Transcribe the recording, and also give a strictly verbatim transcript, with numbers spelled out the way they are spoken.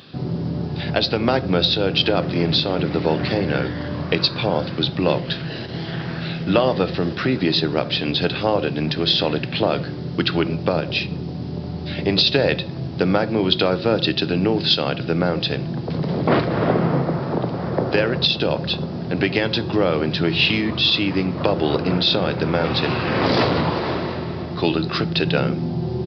As the magma surged up the inside of the volcano, its path was blocked. Lava from previous eruptions had hardened into a solid plug, which wouldn't budge. Instead, the magma was diverted to the north side of the mountain. There it stopped and began to grow into a huge seething bubble inside the mountain, called a cryptodome.